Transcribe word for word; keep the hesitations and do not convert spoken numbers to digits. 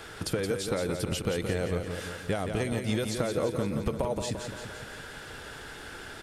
twee wedstrijden te bespreken hebben. Ja, brengen die wedstrijden ook een bepaalde situatie.